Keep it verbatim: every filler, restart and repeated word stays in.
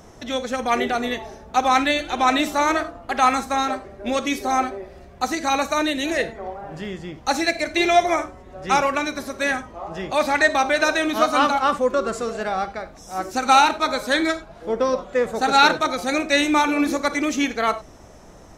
जो कुछ अबानी टानी ने अबानी अबानीस्तान अडानिस्तान मोदीस्तान असी खालिस्तानी नहीं गए जी जी असी तो किरती लोग वा आ रोडां दे सत्ते हां और साडे बाबे दादे उन्नीस सौ सत्तर आ फोटो दसो जरा सरदार भगत सिंह फोटो ते सरदार भगत सिंह नूं तेईस मार्च उन्नीस सौ इकत्ती नूं शहीद करा